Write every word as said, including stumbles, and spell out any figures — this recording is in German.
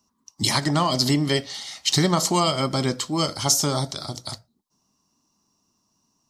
Ja, genau. Also wie wir, stell dir mal vor, bei der Tour hast du, hat, hat, hat